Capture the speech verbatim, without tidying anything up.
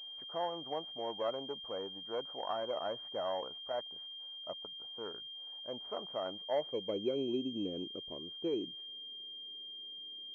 Mister Collins once more brought into play the dreadful eye to eye scowl as practiced up at the third, and sometimes also by young leading men upon the stage.